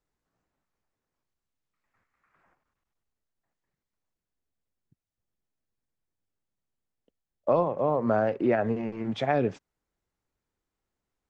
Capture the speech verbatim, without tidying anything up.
اه اه ما يعني مش عارف.